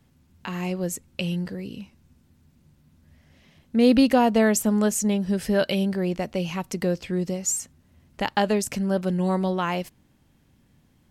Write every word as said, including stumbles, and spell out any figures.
I was angry. Maybe, God, there are some listening who feel angry that they have to go through this, that others can live a normal life.